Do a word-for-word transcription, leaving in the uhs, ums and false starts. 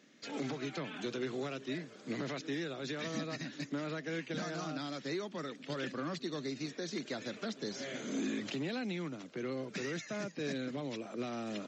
Un poquito, yo te voy a jugar a ti, no me fastidies, a ver si ahora me vas a, me vas a creer que no, le haga... No, no, te digo por, por el pronóstico que hiciste y que acertaste. Eh, quiniela ni una, pero pero esta, te, vamos, la, la,